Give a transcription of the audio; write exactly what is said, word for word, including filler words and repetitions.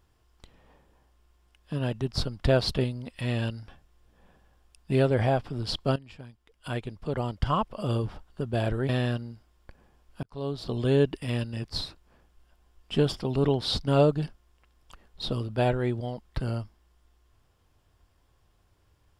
And I did some testing, and the other half of the sponge I, I can put on top of the battery, and I close the lid and it's just a little snug, so the battery won't uh,